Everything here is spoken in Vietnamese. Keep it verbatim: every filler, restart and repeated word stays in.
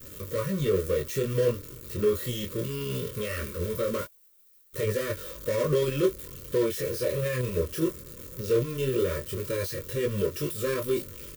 quá nhiều về chuyên môn thì đôi khi cũng nhàm, đúng không các bạn? Thành ra có đôi lúc tôi sẽ rẽ ngang một chút, giống như là chúng ta sẽ thêm một chút gia vị